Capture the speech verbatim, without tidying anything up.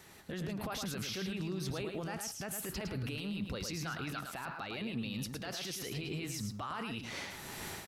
There's been questions of should he lose weight? Well, that's that's the type of game he plays. He's not he's not fat by any means, but that's just his body.